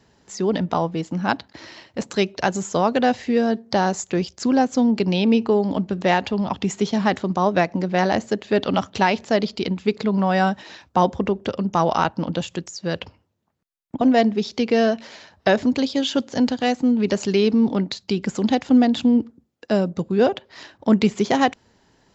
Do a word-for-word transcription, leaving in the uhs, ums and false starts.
im Bauwesen hat. Es trägt also Sorge dafür, dass durch Zulassung, Genehmigung und Bewertung auch die Sicherheit von Bauwerken gewährleistet wird und auch gleichzeitig die Entwicklung neuer Bauprodukte und Bauarten unterstützt wird. Und wenn wichtige öffentliche Schutzinteressen wie das Leben und die Gesundheit von Menschen äh, berührt und die Sicherheit